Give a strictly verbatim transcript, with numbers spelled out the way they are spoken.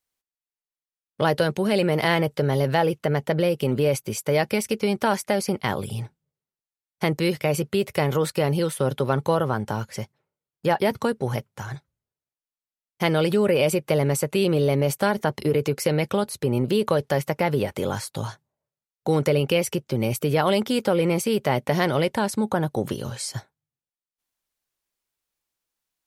Laitoin puhelimen äänettömälle välittämättä Blaken viestistä ja keskityin taas täysin Alliin. Hän pyyhkäisi pitkän ruskean hiussortuvan korvan taakse ja jatkoi puhettaan. Hän oli juuri esittelemässä tiimillemme startup-yrityksemme Klotspinin viikoittaista kävijätilastoa. Kuuntelin keskittyneesti ja olin kiitollinen siitä, että hän oli taas mukana kuvioissa.